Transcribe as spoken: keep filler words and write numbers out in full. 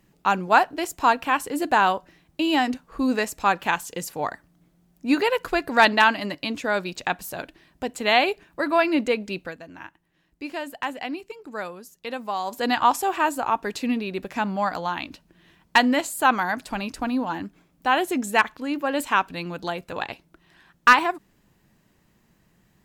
on what this podcast is about and who this podcast is for. You get a quick rundown in the intro of each episode, but today we're going to dig deeper than that. Because as anything grows, it evolves, and it also has the opportunity to become more aligned. And this summer of twenty twenty-one, that is exactly what is happening with Light the Way. I have